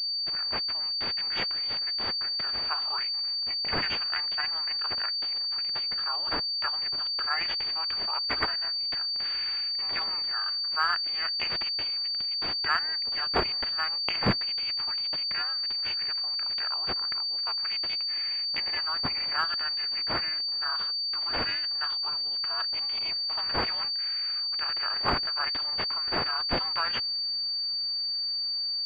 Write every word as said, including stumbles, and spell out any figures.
Punkt im Gespräch mit Günter Verheugen. Er ist ja schon einen kleinen Moment aus der aktiven Politik raus, darum jetzt noch drei Stichworte vorab zu seiner Vita. In jungen Jahren war er F D P-Mitglied, dann jahrzehntelang S P D-Politiker mit dem Schwerpunkt auf der Außen- und Europapolitik, Ende der neunziger Jahre dann der Wechsel nach Brüssel, nach Europa, in die E U-Kommission, und da hat er als Erweiterungskommissar zum Beispiel